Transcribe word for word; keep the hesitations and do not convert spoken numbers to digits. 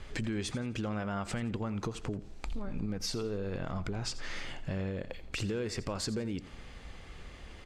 depuis deux semaines, puis là, on avait enfin le droit à une course pour ouais. mettre ça euh, en place. Euh, puis là, il s'est passé ben des